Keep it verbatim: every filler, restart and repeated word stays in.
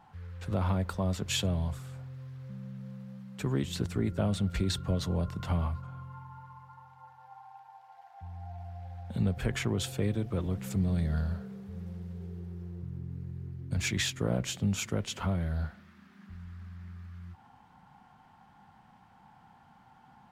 to the high closet shelf, to reach the three thousand piece puzzle at the top. And the picture was faded but looked familiar. And she stretched and stretched higher.